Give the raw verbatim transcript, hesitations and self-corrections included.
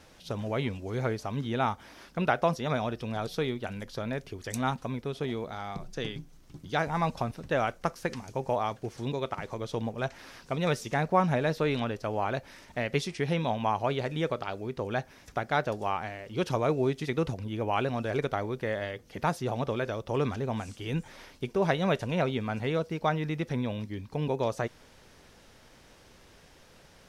常務委員會去審議啦。咁但係當時因為我哋仲有需要人力上咧調整啦，咁亦都需要誒即係。而家啱啱 confirm 即係話得悉埋嗰個啊撥款嗰個大概嘅數目咧，咁因為時間嘅關係咧，所以我哋就話咧，誒秘書處希望話可以喺呢一個大會度咧，大家就話誒，如果財委會主席都同意嘅話咧，我哋喺呢個大會嘅誒其他事項嗰度咧就討論埋呢個文件，亦都係因為曾經有議員問起嗰啲關於呢啲聘用員工嗰個細。